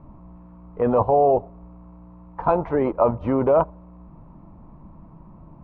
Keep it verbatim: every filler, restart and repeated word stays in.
in the whole country of Judah,